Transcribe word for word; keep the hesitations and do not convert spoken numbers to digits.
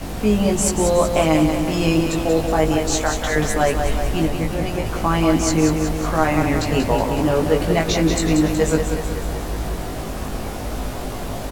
being in school and being told by the instructors, like, you know, you're going to get clients who cry on your table, you know, the connection between the physical